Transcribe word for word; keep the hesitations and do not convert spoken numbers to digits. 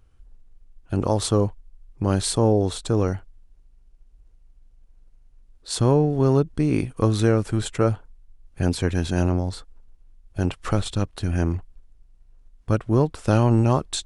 and also my soul stiller. So will it be, O Zarathustra, answered his animals, and pressed up to him. But wilt thou not